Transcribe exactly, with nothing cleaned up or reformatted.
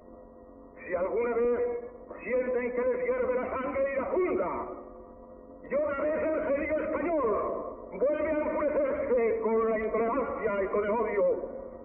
Si alguna vez sienten que les hierve la sangre iracunda y otra vez el genio español vuelve a enfurecerse con la intolerancia y con el odio,